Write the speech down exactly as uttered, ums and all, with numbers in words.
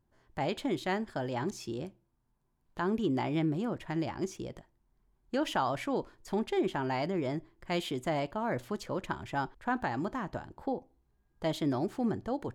白衬衫和凉鞋。当地男人没有穿凉鞋的，有少数从镇上来的人开始在高尔夫球场上穿百慕大短裤，但是农夫们都不